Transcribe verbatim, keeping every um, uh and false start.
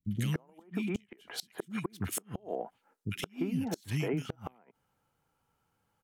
gone away to Egypt six weeks before, but he had stayed behind.